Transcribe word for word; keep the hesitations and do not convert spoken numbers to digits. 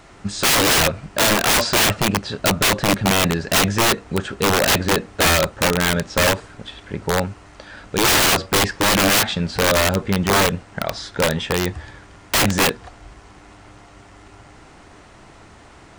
So yeah, and also I think it's a built-in command is exit, which it will exit the program itself, which is pretty cool. But yeah, that was basically the action, so I hope you enjoyed. Here, I'll go ahead and show you. Exit.